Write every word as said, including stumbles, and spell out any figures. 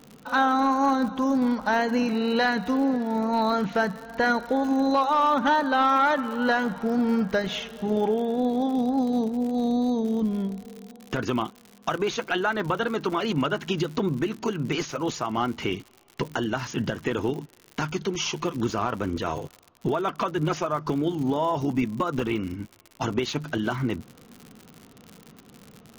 أنتم أذلة فاتقوا الله لعلكم تشكرون। तर्जुमा, और बेशक अल्लाह ने बदर में तुम्हारी मदद की जब तुम बिल्कुल बेसरो सामान थे, तो अल्लाह से डरते रहो ताकि तुम शुक्रगुजार बन जाओ। वलक़द नसरकुमुल्लाहु बिबदरिन, और बेशक अल्लाह ने